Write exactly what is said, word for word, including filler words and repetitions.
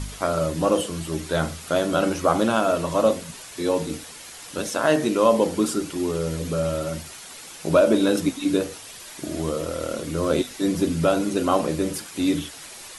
آه، ماراثونز وبتاع، فاهم؟ انا مش بعملها لغرض رياضي، بس عادي اللي هو ببسط وب... وبقابل ناس جديدة، واللي هو ايه، بننزل بنزل معاهم ايفنتس كتير.